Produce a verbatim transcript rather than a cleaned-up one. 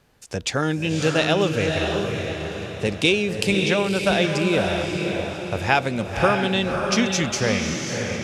that turned into the elevator, that gave King Jonah the idea of having a permanent choo-choo train